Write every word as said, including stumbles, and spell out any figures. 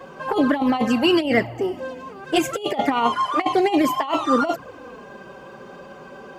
खुद ब्रह्मा जी भी नहीं रखते। इसकी कथा मैं तुम्हें विस्तार पूर्वक